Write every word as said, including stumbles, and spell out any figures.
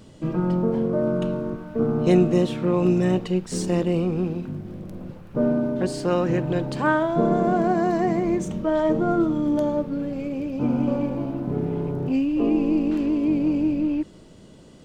In this romantic setting, are so hypnotized by the lovely